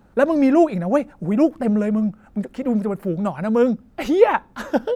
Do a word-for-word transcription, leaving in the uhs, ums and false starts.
แล้วมึงมีลูกอีกนะเว้ยอุ้ยลูกเต็มเลยมึงมึงคิดดูมึงจะเป็นฝูงหนอนนะมึงเฮีย